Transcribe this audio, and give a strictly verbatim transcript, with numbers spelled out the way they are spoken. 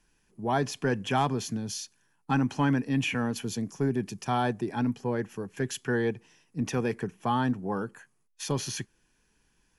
widespread joblessness, unemployment insurance was included to tide the unemployed for a fixed period until they could find work. Social Security